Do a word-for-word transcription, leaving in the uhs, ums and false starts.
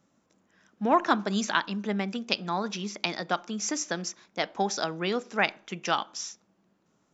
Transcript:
More companies are implementing technologies and adopting systems that pose a real threat to jobs.